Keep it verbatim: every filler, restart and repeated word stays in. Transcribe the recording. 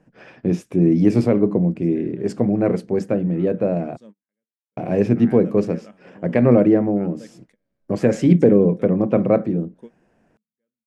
Este, y eso es algo como que es como una respuesta inmediata a ese tipo de cosas. Acá no lo haríamos, o sea, sí, pero, pero no tan rápido.